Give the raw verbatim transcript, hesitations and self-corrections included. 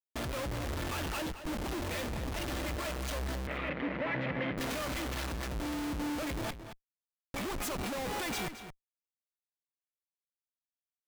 What's up, y'all? Thank you.